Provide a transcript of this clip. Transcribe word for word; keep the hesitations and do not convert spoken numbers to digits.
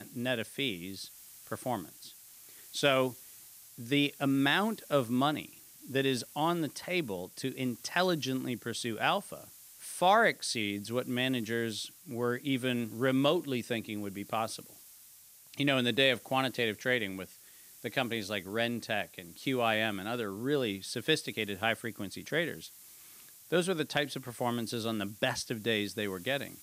net of fees performance. So the amount of money that is on the table to intelligently pursue alpha far exceeds what managers were even remotely thinking would be possible. You know, in the day of quantitative trading with the companies like Rentech and Q I M and other really sophisticated high-frequency traders, those were the types of performances on the best of days they were getting.